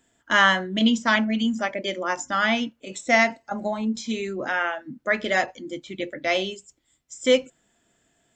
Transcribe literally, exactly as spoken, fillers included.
um, mini sign readings like I did last night, except I'm going to um, break it up into two different days. Six